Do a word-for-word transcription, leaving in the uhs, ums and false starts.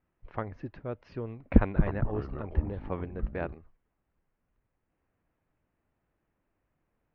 Fangsituation kann eine Außenantenne verwendet werden.